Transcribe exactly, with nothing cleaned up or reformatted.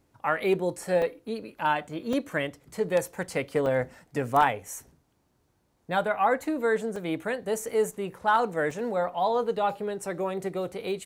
are able to, e uh, to ePrint to this particular device. Now there are two versions of ePrint. This is the cloud version where all of the documents are going to go to H